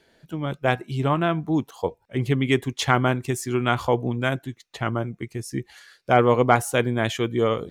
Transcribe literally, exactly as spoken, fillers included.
در ایران هم بود. خب اینکه میگه تو چمن کسی رو نخوابوندن، تو چمن به کسی در واقع بستری نشد یا